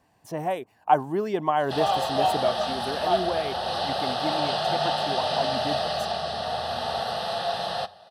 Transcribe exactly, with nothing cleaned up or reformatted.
say, hey, I really admire this, this, and this about you. Is there any way you can give me a tip or two on how you did this?